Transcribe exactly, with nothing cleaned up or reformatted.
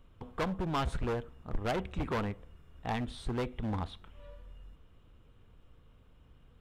Come to mask layer, right click on it and select mask.